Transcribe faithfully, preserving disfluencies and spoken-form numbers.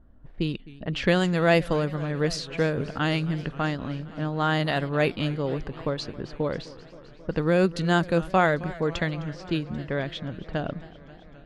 feet, and trailing the rifle over my wrist strode, eyeing him defiantly, in a line at a right angle with the course of his horse. But the rogue did not go far before turning his steed in the direction of the tub.